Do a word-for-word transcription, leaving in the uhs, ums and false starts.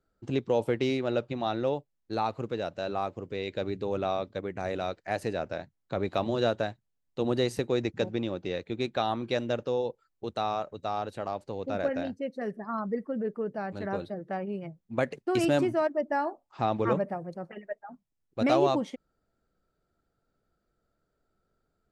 Monthly profit ही मतलब कि मान लो लाख रुपए जाता है, लाख रुपए, कभी दो लाख, कभी ढाई लाख ऐसे जाता है, कभी कम हो जाता है। तो मुझे इससे कोई दिक्कत भी नहीं होती है, क्योंकि काम के अंदर तो उतार उतार चढ़ाव तो होता ऊपर रहता है। नीचे चलता, हाँ बिल्कुल बिल्कुल, उतार चढ़ाव बिल्कुल। चलता ही है। बट तो एक इसमें, चीज और बताओ। हाँ हाँ बोलो। बताओ बताओ, पहले बताओ। मैं बताओ ये आप। पूछ